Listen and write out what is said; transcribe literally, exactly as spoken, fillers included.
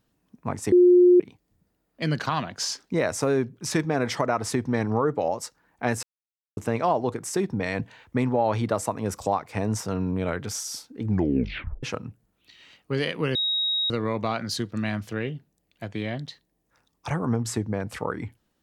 like sexuality. In the comics. Yeah, so Superman had tried out a Superman robot and so the thing, oh, look, it's Superman. Meanwhile, he does something as Clark Kent and, you know, just ignores it. Was it, was it the robot in Superman three at the end? I don't remember Superman three.